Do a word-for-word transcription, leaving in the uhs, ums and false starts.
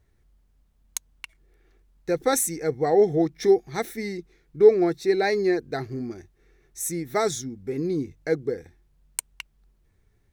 Teƒe si eʋuawo ho tso hafi ɖo ŋɔtie lae nye Dahume si va zu Beni egbe.